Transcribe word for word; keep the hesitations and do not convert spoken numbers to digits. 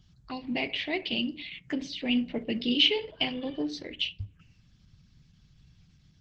of backtracking, constraint propagation, and local search.